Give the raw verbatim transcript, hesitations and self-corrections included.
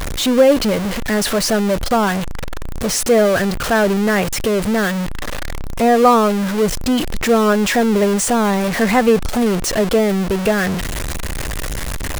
She waited, as for some reply. The still and cloudy night gave none. Ere long, with deep-drawn trembling sigh, her heavy plaint again begun.